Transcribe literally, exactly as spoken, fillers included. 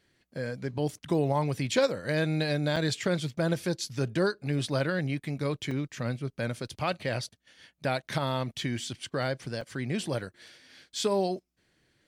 Uh, they both go along with each other, and and that is Trends with Benefits, the Dirt newsletter, and you can go to trends with benefits podcast dot com to subscribe for that free newsletter. So